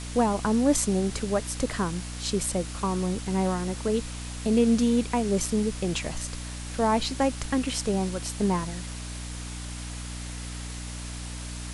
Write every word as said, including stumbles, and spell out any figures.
"Well, I'm listening to what's to come," she said calmly and ironically, and indeed I listened with interest, for I should like to understand what's the matter.